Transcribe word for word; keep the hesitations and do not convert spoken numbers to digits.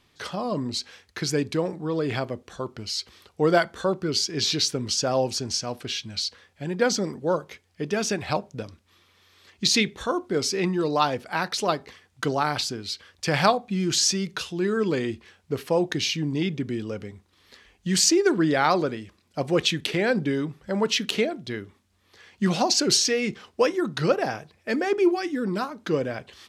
comes because they don't really have a purpose, or that purpose is just themselves and selfishness, and it doesn't work. It doesn't help them. You see, purpose in your life acts like glasses to help you see clearly the focus you need to be living. You see the reality of what you can do and what you can't do. You also see what you're good at and maybe what you're not good at.